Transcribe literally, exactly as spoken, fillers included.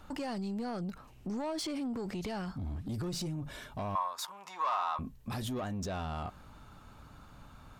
행복이 아니면 무엇이 행복이랴? 어, 이것이 행복. 어, 솜디와 마주 앉아